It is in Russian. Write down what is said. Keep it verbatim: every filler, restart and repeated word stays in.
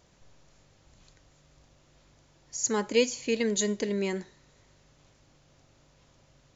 смотреть фильм джентельмен